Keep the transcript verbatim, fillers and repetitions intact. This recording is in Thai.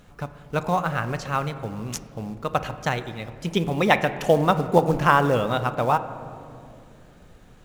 ครับแล้วก็อาหารเมื่อเช้าเนี่ยผมผมก็ประทับใจอีกนะครับจริงๆผมไม่อยากจะชมนะผมกลัวคุณทานเหลิงอะครับแต่ว่า